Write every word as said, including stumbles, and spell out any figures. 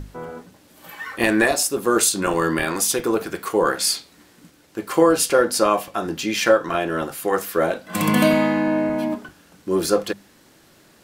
And that's the verse to Nowhere Man. Let's take a look at the chorus. The chorus starts off on the G sharp minor on the fourth fret, moves up to